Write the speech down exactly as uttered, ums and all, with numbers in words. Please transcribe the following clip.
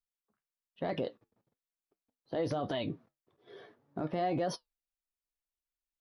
Check it. Say something. Okay, I guess